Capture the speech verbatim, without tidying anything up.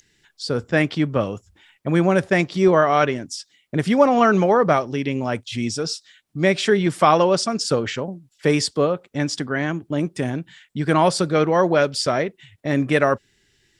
So thank you both. And we want to thank you, our audience. And if you want to learn more about leading like Jesus, make sure you follow us on social, Facebook, Instagram, LinkedIn. You can also go to our website and get our